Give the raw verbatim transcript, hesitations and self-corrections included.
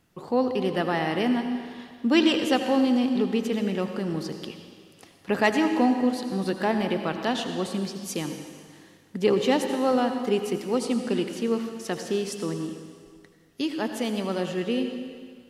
Холл и рядовая арена были заполнены любителями легкой музыки. Проходил конкурс «Музыкальный репортаж восемьдесят семь», где участвовало тридцать восемь коллективов со всей Эстонии. Их оценивало жюри